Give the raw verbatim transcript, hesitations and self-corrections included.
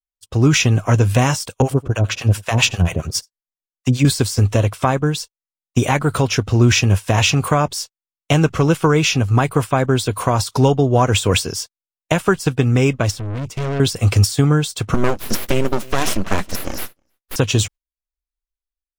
pollution are the vast overproduction of fashion items, the use of synthetic fibers, the agriculture pollution of fashion crops, and the proliferation of microfibers across global water sources. Efforts have been made by some retailers and consumers to promote sustainable fashion practices, such as